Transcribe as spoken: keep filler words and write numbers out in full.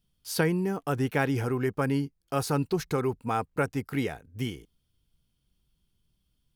सैन्य अधिकारीहरूले पनि असन्तुष्ट रूपमा प्रतिक्रिया दिए।